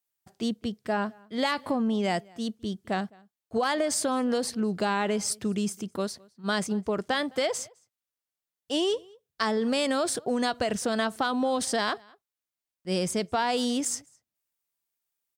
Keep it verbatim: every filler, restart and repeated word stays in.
típica, la comida típica, cuáles son los lugares turísticos más importantes y al menos una persona famosa de ese país